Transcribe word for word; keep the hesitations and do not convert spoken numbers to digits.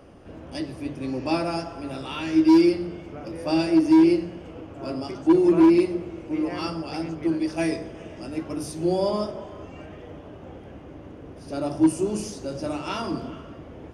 Eid al-Fitri Mubarak minal aidin wal faizin wal maqbulin kullu am wa antum bi khair. Maknanya kepada semua secara khusus dan secara am